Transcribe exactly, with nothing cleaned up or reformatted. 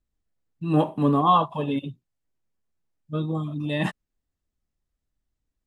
Mo- Monopoly.